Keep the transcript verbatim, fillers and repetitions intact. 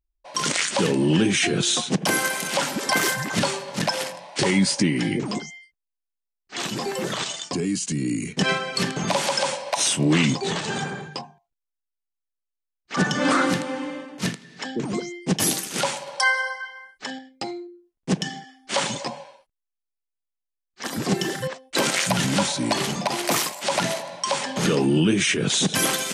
Delicious. Tasty. Tasty. Sweet. Juicy. Delicious.